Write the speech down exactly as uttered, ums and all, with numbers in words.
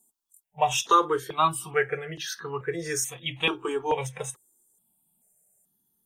масштабы финансово-экономического кризиса и темпы его распространения.